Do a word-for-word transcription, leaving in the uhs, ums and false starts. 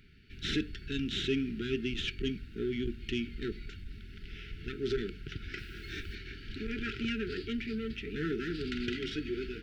Sit and sing by the spring, O U T, out. That was out. What about the other one, Entry Mentry? No, that one, you said you had a...